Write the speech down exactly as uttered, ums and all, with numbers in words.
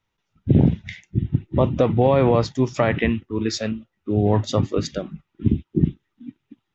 But the boy was too frightened to listen to words of wisdom.